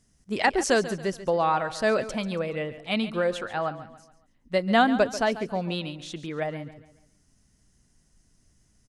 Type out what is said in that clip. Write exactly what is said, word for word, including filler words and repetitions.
The episodes of this ballad are so attenuated of any grosser elements that none but psychical meaning should be read into.